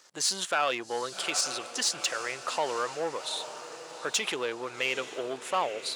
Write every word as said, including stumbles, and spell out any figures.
This is valuable in cases of dysentery and cholera morbus, particularly when made of old fowls.